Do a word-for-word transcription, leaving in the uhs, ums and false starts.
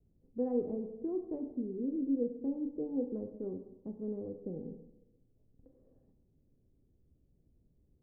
But I, I still try to really do the same thing with my throat as when I was singing.